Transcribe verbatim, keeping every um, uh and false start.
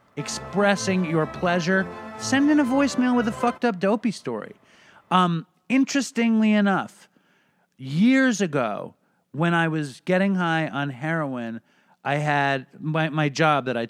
expressing your pleasure, send in a voicemail with a fucked up dopey story. Um, interestingly enough, years ago, when I was getting high on heroin, I had my, my job that I